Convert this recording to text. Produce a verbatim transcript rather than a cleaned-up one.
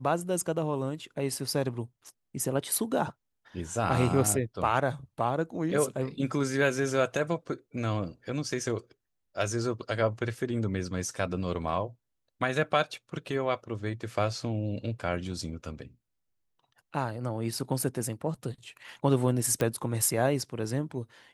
base da escada rolante, aí seu cérebro, e se ela te sugar? Aí você, Exato. para, para com isso. Eu, Aí, inclusive, às vezes eu até vou. pre- Não, eu não sei se eu. Às vezes eu acabo preferindo mesmo a escada normal, mas é parte porque eu aproveito e faço um, um cardiozinho também. ah, não, isso com certeza é importante. Quando eu vou nesses prédios comerciais, por exemplo,